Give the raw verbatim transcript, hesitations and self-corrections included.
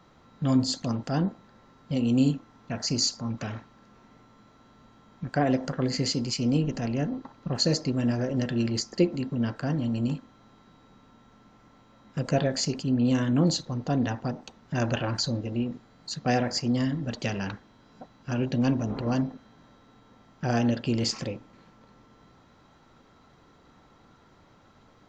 non-spontan, yang ini reaksi spontan. Maka elektrolisis di sini kita lihat proses di mana energi listrik digunakan, yang ini, agar reaksi kimia non-spontan dapat uh, berlangsung. Jadi supaya reaksinya berjalan, lalu dengan bantuan uh, energi listrik.